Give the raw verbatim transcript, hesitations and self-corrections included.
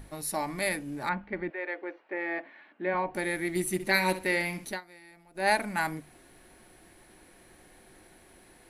Non so, a me anche vedere queste le opere rivisitate in chiave moderna.